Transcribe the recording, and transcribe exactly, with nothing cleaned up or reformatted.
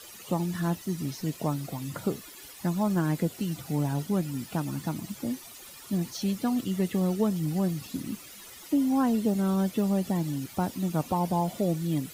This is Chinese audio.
装他自己是观光客，然后拿一个地图来问你干嘛干嘛的。那其中一个就会问你问题，另外一个呢就会在你包那个包包后面